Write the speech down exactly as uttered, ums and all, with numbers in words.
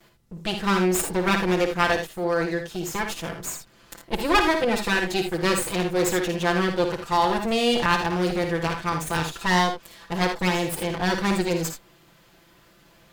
becomes the recommended product for your key search terms. If you want help in your strategy for this and voice search in general, book a call with me at emilybinder dot com slash call. I help clients in all kinds of industries